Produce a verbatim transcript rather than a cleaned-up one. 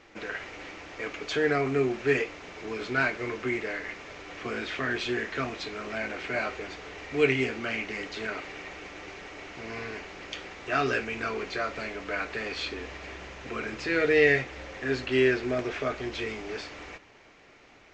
And Petrino knew Vic was not going to be there for his first year coaching the Atlanta Falcons, would he have made that jump? Mm. Y'all let me know what y'all think about that shit. But until then, this Giz motherfucking genius.